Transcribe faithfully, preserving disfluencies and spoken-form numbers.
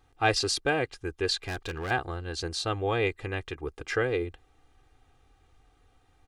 I suspect that this Captain Ratlin is in some way connected with the trade.